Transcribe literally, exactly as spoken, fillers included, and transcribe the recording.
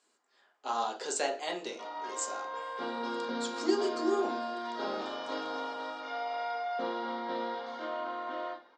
Because uh, that ending is uh, it's really gloom.